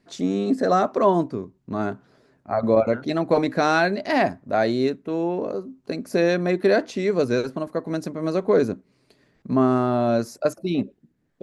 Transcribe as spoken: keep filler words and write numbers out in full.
tim, sei lá, pronto, né? Agora, quem não come carne, é, daí tu tem que ser meio criativo, às vezes, pra não ficar comendo sempre a mesma coisa. Mas, assim.